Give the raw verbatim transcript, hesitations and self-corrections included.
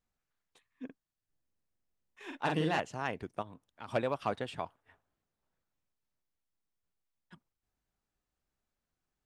อันนี้แหละใช่ถูกต้องอ่ะเขาเรียกว่า culture shock